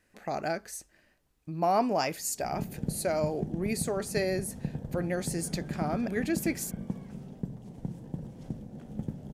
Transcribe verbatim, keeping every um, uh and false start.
products, mom life stuff, so resources for nurses to come. We're just ex-